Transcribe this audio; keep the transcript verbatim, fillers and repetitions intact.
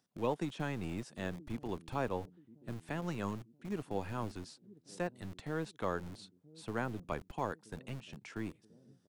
Wealthy Chinese and people of title and family-owned beautiful houses set in terraced gardens surrounded by parks and ancient trees.